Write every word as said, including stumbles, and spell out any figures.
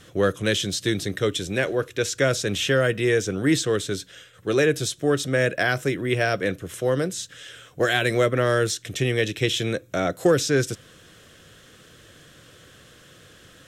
where clinicians, students, and coaches network, discuss, and share ideas and resources related to sports med, athlete rehab, and performance. We're adding webinars, continuing education uh, courses.